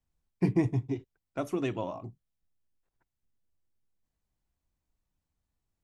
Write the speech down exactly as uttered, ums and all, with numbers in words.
That's where they belong.